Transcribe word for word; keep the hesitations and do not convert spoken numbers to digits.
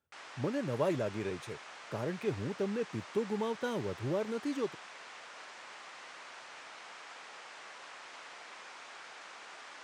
મને નવાઈ લાગી રહી છે કારણ કે હું તમને પિત્તો ગુમાવતા વધુ વાર નથી જોતો.